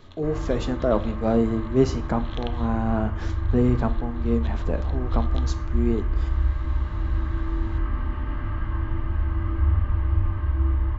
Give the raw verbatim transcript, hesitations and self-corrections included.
old fashion type of people raised in kampung ah play kampung game have that whole kampung spirit